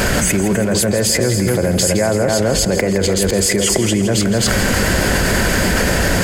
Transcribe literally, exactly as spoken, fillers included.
Figuren espècies diferenciades d'aquelles espècies cosines